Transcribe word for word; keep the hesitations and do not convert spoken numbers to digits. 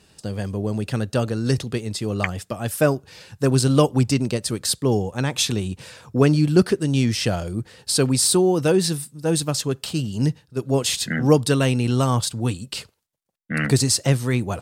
November when we kind of dug a little bit into your life, but I felt there was a lot we didn't get to explore. And actually, when you look at the new show, so we saw those of those of us who are keen that watched mm. Rob Delaney last week, because mm. it's every well